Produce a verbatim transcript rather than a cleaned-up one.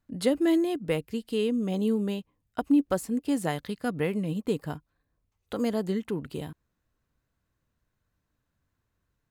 جب میں نے بیکری کے مینو میں اپنی پسند کے ذائقے کا بریڈ نہیں دیکھا تو میرا دل ٹوٹ گیا۔